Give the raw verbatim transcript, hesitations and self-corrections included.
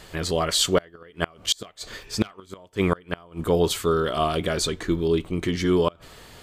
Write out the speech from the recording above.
He has a lot of swagger right now. It sucks. It's not resulting right now in goals for uh, guys like Kubalik and Kajula.